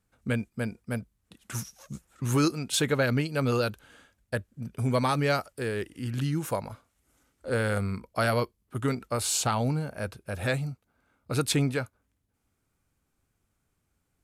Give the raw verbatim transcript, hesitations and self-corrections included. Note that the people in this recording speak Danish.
Men, men, men du, du ved sikkert, hvad jeg mener med, at, at hun var meget mere øh, i live for mig. Øhm, og jeg var begyndt at savne at, at have hende. Og så tænkte jeg,